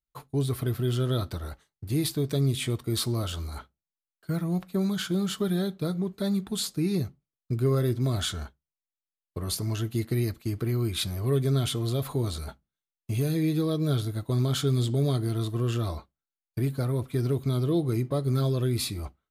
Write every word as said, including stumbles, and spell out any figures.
в кузов рефрижератора. Действуют они четко и слаженно. «Коробки в машину швыряют так, будто они пустые», — говорит Маша. «Просто мужики крепкие и привычные, вроде нашего завхоза. Я видел однажды, как он машину с бумагой разгружал. Три коробки друг на друга и погнал рысью.